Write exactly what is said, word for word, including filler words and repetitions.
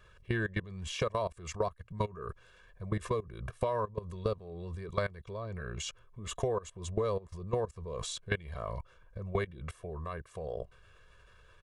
Here Gibbons shut off his rocket motor, and we floated far above the level of the Atlantic liners, whose course was well to the north of us, anyhow, and waited for nightfall.